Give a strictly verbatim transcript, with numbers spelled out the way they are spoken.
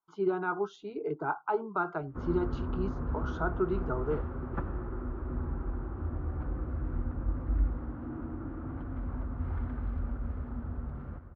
aintzira nagusi eta hainbat aintzira txikiz osaturik daude.